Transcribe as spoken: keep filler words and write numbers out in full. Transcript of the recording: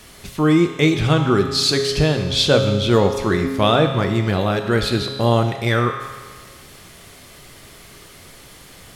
Free eight hundred, six one zero, seven zero three five. My email address is on air